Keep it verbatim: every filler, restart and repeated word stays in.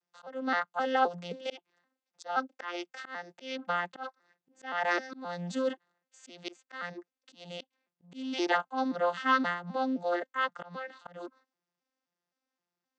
सुरुमा अलाउद्दिनले चगताई खानतेबाट जारान मन्जुर सिविस्तान किले दिल्ली र अमरोहामा मङ्गोल आक्रमणहरू